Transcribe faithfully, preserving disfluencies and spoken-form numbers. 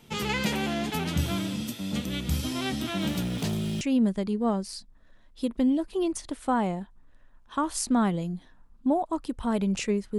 Dreamer that he was, he had been looking into the fire, half smiling, more occupied in truth with